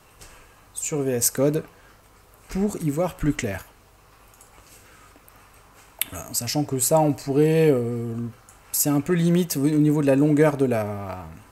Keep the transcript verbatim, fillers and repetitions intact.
sur V S Code pour y voir plus clair. Voilà, sachant que ça, on pourrait... Euh, c'est un peu limite au niveau de la longueur de la,